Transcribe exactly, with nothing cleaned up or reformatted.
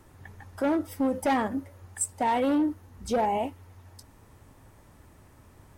Kung Fu Tank, starring Jai